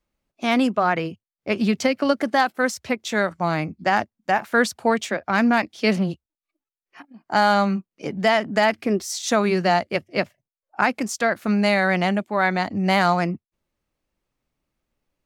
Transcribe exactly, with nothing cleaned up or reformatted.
Anybody, you take a look at that first picture of mine, that that first portrait, I'm not kidding. Um, that that can show you that if if I could start from there and end up where I'm at now, and